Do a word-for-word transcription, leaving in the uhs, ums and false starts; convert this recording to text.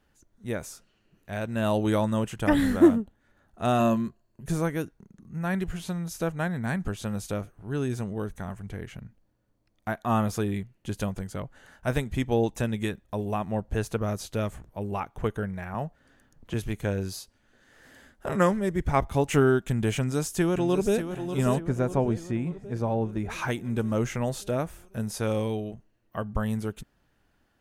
Yes. Add an L. We all know what you're talking about. Um, because like a ninety percent of stuff, ninety-nine percent of stuff really isn't worth confrontation. I honestly just don't think so. I think people tend to get a lot more pissed about stuff a lot quicker now just because, I don't know, maybe pop culture conditions us to it a little bit, you know, because that's all we see is all of the heightened emotional stuff. And so our brains are...